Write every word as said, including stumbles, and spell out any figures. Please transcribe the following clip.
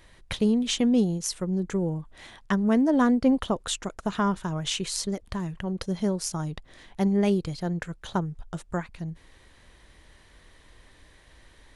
clean chemise from the drawer, and when the landing clock struck the half hour she slipped out onto the hillside and laid it under a clump of bracken.